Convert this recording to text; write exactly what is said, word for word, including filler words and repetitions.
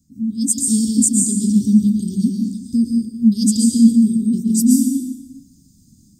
Moist air के साथ जब ये कांटेक्ट आएगी तो मॉइस्ट एयर के अंदर वाटर वेपर्स भी नहीं है।